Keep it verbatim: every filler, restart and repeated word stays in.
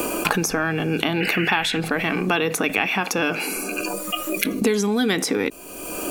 concern and, and compassion for him, but it's like I have to, there's a limit to it.